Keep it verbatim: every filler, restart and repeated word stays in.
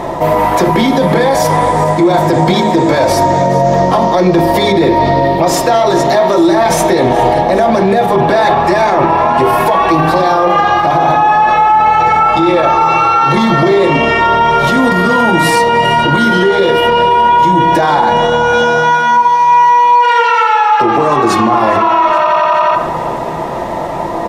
To be the best, you have to beat the best. I'm undefeated. My style is everlasting, and I'ma never back down, you fucking clown. Yeah, we win. You lose. We live. You die. The world is mine.